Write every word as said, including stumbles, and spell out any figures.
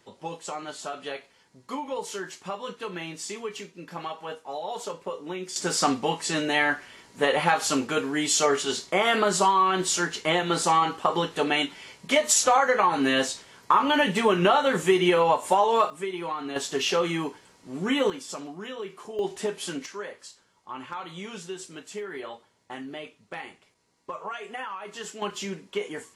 books on the subject. Google search public domain, see what you can come up with. I'll also put links to some books in there that have some good resources. Amazon, search Amazon, public domain. Get started on this. I'm going to do another video, a follow-up video on this to show you really some really cool tips and tricks on how to use this material and make bank. But right now, I just want you to get your